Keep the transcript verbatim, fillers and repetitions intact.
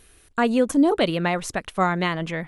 I yield to nobody in my respect for our manager.